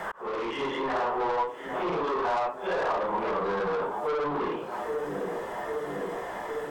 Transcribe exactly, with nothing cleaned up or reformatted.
回去新加坡庆祝他最好的朋友的婚礼。